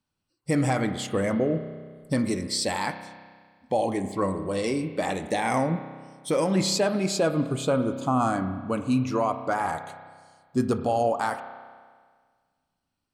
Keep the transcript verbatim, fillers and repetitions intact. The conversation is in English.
him having to scramble, him getting sacked, ball getting thrown away, batted down. So only seventy-seven percent of the time when he dropped back did the ball act